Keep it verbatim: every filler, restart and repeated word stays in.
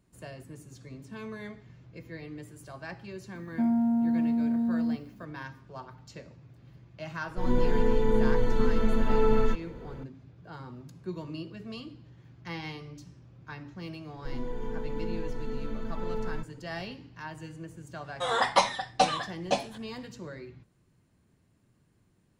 It says Missus Green's homeroom. If you're in Missus Delvecchio's homeroom, you're gonna go to her link for math block two. It has on there the exact times that I need you on the um, Google Meet with me, and I'm planning on having videos with you a couple of times a day, as is Missus Delvecchio. Your attendance is mandatory.